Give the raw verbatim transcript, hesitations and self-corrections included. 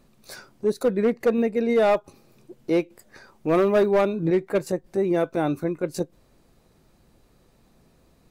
तो इसको डिलीट करने के लिए आप एक वन बाई वन डिलीट कर सकते हैं, यहाँ पे अनफ्रेंड कर सकते